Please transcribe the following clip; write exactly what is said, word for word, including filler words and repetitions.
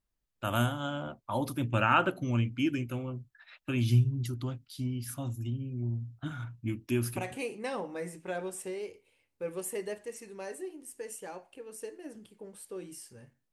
Tava alta temporada com a Olimpíada, então eu falei, gente, eu tô aqui sozinho. Ah, meu Deus, que. Pra quem? Não, mas pra você, para você deve ter sido mais ainda especial porque você mesmo que conquistou isso, né?